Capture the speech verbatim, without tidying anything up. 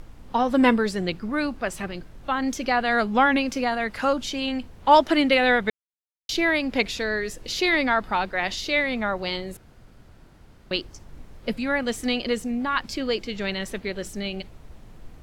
all the members in the group, us having fun together, learning together, coaching, all putting together a video, sharing pictures, sharing our progress, sharing our wins. Wait, if you are listening, it is not too late to join us if you're listening